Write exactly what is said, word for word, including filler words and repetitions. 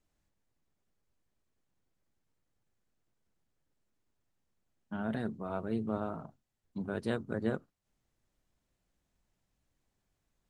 अरे वाह भाई वाह, गजब गजब।